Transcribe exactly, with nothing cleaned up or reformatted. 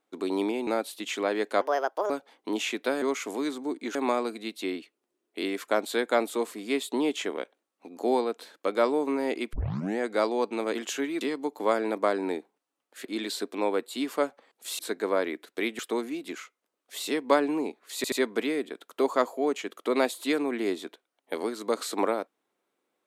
бы не менее двенадцати человек обоего пола, не считая уж в избу и малых детей. И в конце концов есть нечего. Голод, поголовное и п***ня голодного фельдшери все буквально больны. Или сыпного тифа, все говорит, придешь, что видишь. Все больны, все, все бредят, кто хохочет, кто на стену лезет. В избах смрад.